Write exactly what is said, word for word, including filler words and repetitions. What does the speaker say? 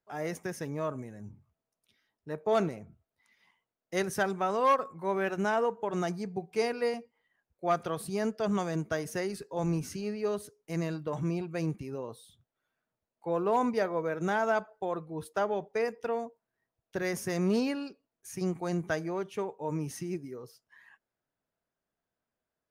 a este señor, miren. Le pone, El Salvador gobernado por Nayib Bukele, cuatrocientos noventa y seis homicidios en el dos mil veintidós. Colombia gobernada por Gustavo Petro, trece mil cincuenta y ocho homicidios.